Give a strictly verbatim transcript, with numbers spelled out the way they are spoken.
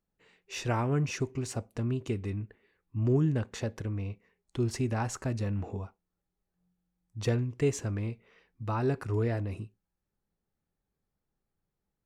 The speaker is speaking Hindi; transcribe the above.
श्रावण शुक्ल सप्तमी के दिन मूल नक्षत्र में तुलसीदास का जन्म हुआ। जन्मते समय बालक रोया नहीं।